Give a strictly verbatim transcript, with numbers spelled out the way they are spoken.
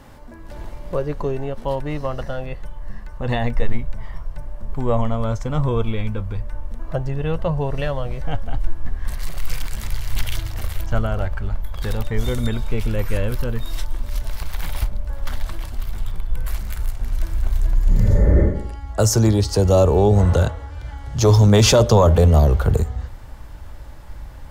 भाजी कोई नहीं आपां भी वंड दांगे पर ऐ करी भूआ होना वास्ते ना होर ले आई डब्बे। हाँ जी वीरे वो तो होर लियावांगे। चल आ रख ला तेरा फेवरेट मिल्क केक लेके आए बेचारे। असली रिश्तेदार वो हुंदा है जो हमेशा तुहाडे नाल खड़े।